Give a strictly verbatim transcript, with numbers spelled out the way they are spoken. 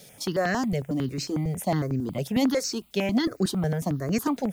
씨가 내보내주신 사연입니다. 김현자 씨께는 오십만 원 상당의 상품